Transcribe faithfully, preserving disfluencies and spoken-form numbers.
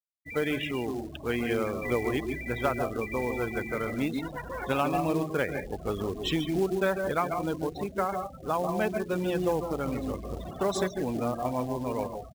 Ferișul îi găurit, deja de vreo douăzeci de cărămizi, de la numărul trei au căzut. Și în curte eram cu nepoțica, la un metru de mie două cărămizi. Într-o secundă am avut noroc.